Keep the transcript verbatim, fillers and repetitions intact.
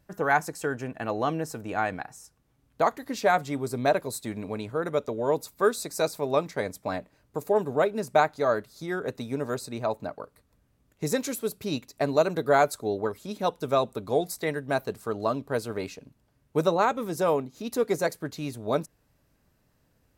thoracic surgeon and alumnus of the I M S. Doctor Khashavji was a medical student when he heard about the world's first successful lung transplant performed right in his backyard here at the University Health Network. His interest was piqued and led him to grad school, where he helped develop the gold standard method for lung preservation. With a lab of his own, he took his expertise one